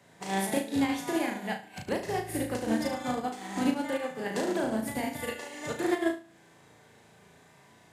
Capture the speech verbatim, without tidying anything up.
素敵な人やのワクワクすることの情報を森本陽子がどんどんお伝えする大人の